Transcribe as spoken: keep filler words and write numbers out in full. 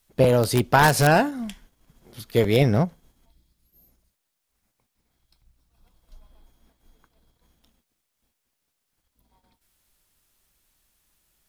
Pero si pasa, pues qué bien, ¿no?